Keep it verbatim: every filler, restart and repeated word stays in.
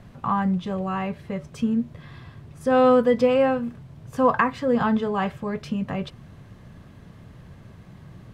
on July fifteenth. So the day of, so actually on July fourteenth, I